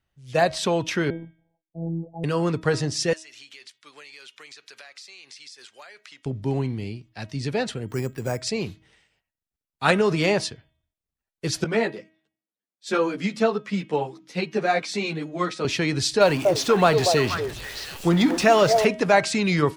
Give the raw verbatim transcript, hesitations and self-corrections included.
That's so true. I know when the president says it, he gets, but when he goes, brings up the vaccines, he says, why are people booing me at these events when I bring up the vaccine? I know the answer. It's the mandate. So if you tell the people, take the vaccine, it works, I'll show you the study, it's still my decision. When you tell us, take the vaccine or you're